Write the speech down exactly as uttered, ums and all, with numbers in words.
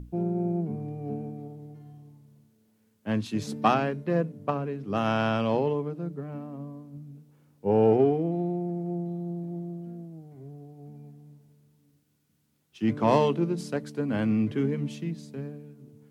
And she spied dead bodies lying all over the ground. Oh. She called to the sexton, and to him she said,